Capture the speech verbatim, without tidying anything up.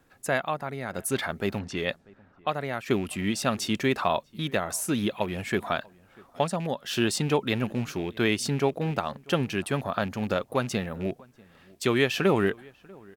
在澳大利亚的资产被冻结，澳大利亚税务局向其追讨 一点四亿澳元税款。黄孝默是新州廉政公署对新州工党政治捐款案中的关键人物。九月十六日，